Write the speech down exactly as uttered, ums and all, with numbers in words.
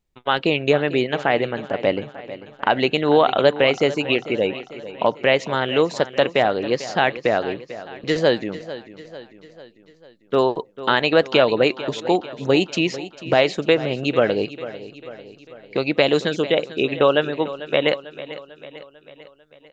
वहाँ के इंडिया में भेजना फायदेमंद था पहले। अब लेकिन वो अगर प्राइस ऐसी गिरती रही और प्राइस मान लो सत्तर पे आ गई या साठ पे आ गई, जैसे सोचूं, तो आने के बाद क्या होगा भाई, उसको वही चीज बाईस रुपए महंगी पड़ गई। क्योंकि पहले उसने सोचा एक डॉलर मेरे को पहले